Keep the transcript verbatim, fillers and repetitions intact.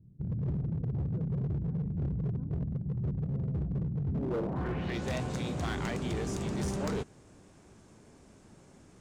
Presenting my ideas in this forum.